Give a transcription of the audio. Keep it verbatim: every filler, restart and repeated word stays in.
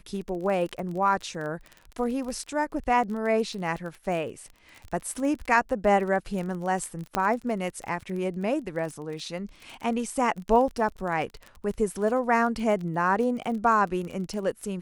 keep awake and watch her, for he was struck with admiration at her face. But sleep got the better of him in less than five minutes after he had made the resolution, and he sat bolt upright, with his little round head nodding and bobbing until it seemed